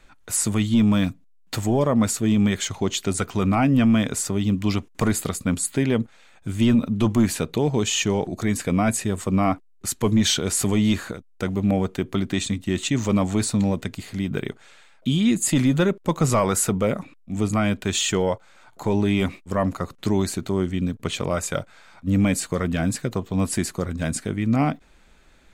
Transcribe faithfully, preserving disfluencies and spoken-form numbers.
своїми творами, своїми, якщо хочете, заклинаннями, своїм дуже пристрасним стилем, він добився того, що українська нація, вона з-поміж своїх, так би мовити, політичних діячів, вона висунула таких лідерів. І ці лідери показали себе. Ви знаєте, що коли в рамках Другої світової війни почалася німецько-радянська, тобто нацистсько-радянська війна,